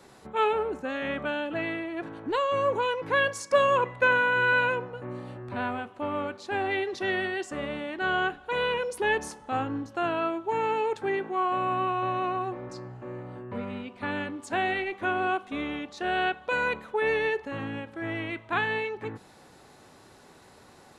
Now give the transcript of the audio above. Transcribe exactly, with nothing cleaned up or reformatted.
Oh, they believe no one can stop them. Power for change is in our hands. Let's fund the world we want. We can take our future back with every bank.